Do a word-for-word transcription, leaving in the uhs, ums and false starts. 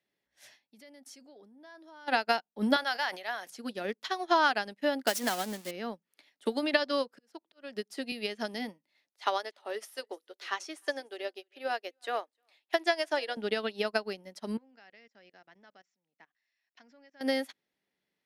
이제는 지구 온난화가 온난화가 아니라 지구 열탕화라는 표현까지 나왔는데요. 조금이라도 그 속도를 늦추기 위해서는 자원을 덜 쓰고 또 다시 쓰는 노력이 필요하겠죠. 현장에서 이런 노력을 이어가고 있는 전문가를 저희가 만나봤습니다. 방송에서는